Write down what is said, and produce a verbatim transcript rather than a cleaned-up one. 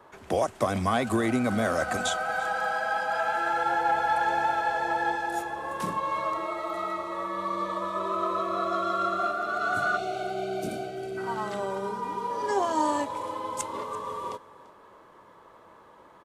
Bought by migrating Americans.